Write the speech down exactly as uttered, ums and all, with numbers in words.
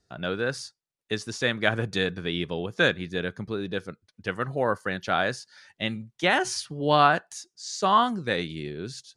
know this, is the same guy that did The Evil Within. He did a completely different different horror franchise. And guess what song they used